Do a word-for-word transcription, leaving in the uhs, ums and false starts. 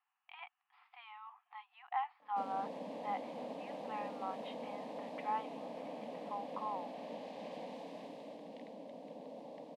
It's still the U S dollar that is used very much in the driving seat for gold.